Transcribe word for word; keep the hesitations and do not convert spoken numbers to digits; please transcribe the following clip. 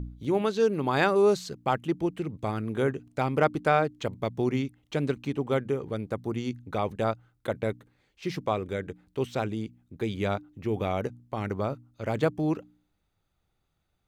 یِمو منٛزٕ نمایاں ٲس پاٹلی پُتر، بان گڑھ، تامراپتا، چمپاپوری، چندرکیتو گڑھ، ونتاپوری، گاؤڈا، کٹک، ششوپال گڑھ، توسالی، گیا، جوگاڑ، پانڈوا، راجاپور،